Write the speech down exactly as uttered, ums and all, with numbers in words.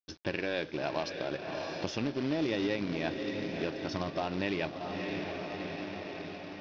sitten Rögleä vastaan. Eli tuossa on nyt neljä jengiä, jotka sanotaan neljä